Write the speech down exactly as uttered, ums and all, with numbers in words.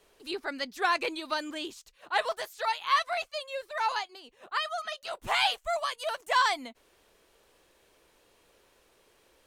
You from the dragon you've unleashed! I will destroy everything you throw at me! I will make you pay for what you have done!